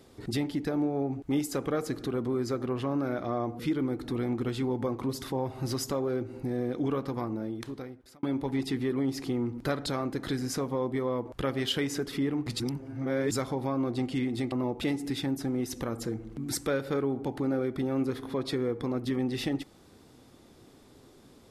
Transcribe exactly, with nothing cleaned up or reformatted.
Dzięki temu miejsca pracy, które były zagrożone, a firmy, którym groziło bankructwo, zostały uratowane. I tutaj w samym powiecie wieluńskim tarcza antykryzysowa objęła prawie sześćset firm, gdzie zachowano dzięki, dzięki pięć tysięcy miejsc pracy. Z P F R u popłynęły pieniądze w kwocie ponad dziewięćdziesiąt